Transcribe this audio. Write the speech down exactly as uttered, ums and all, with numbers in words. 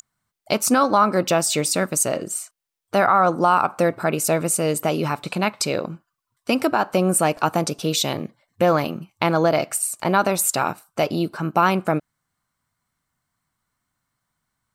It's no longer just your services. There are a lot of third-party services that you have to connect to. Think about things like authentication, billing, analytics, and other stuff that you combine from